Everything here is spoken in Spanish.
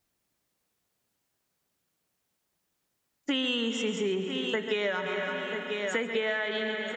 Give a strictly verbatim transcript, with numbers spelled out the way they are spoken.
Sí, sí, sí, se queda, se queda ahí.